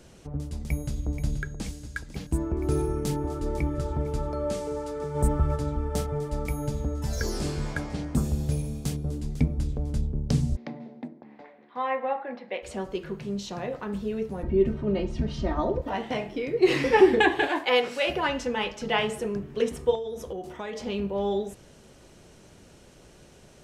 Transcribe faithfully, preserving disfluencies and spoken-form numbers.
Hi, welcome to Beck's Healthy Cooking Show. I'm here with my beautiful niece Rochelle. Hi, thank you. And we're going to make today some bliss balls or protein balls.